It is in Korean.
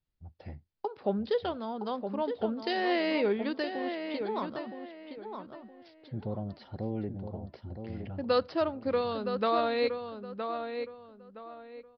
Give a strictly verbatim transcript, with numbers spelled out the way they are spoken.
같아. 그건 범죄잖아. 난 그런 범죄에 연루되고 싶지는 않아. 좀 너랑 잘 어울리는 거 같은 느낌이라. 너처럼 그런 너의 너의 너의